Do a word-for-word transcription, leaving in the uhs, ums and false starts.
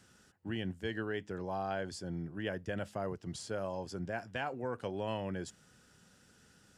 reinvigorate their lives and re-identify with themselves. And that, that work alone is